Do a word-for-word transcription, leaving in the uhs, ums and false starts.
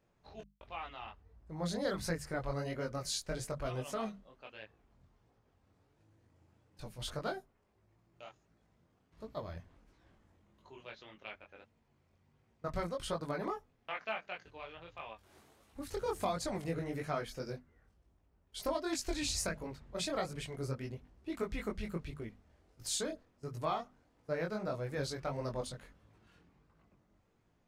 Kurwa pana! To może nie rób sidescrapa na niego na czterysta peny, co? O K D. Co, masz K D? Tak. To dawaj. Kurwa, jeszcze mam traka teraz. Na pewno? Przeładowanie ma? Tak, tak, tak, tylko ładuję na V V-a. Mów tylko V V, czemu w niego nie wjechałeś wtedy? Że to ładuje czterdzieści sekund. osiem razy byśmy go zabili. Pikuj, pikuj, pikuj, pikuj. Za trzy, za dwa, za jeden, dawaj, wjeżdżaj tam mu na boczek.